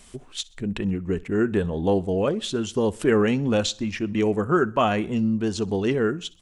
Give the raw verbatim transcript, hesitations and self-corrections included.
continued Richard in a low voice, as though fearing lest he should be overheard by invisible ears,